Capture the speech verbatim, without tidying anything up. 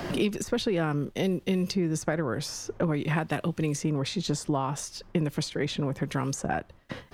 Especially um, in, into the Spider-Verse, where you had that opening scene where she's just lost in the frustration with her drum set.